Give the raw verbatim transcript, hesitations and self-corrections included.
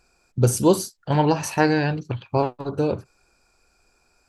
بس بص، انا ملاحظ حاجه يعني في الحوار ده.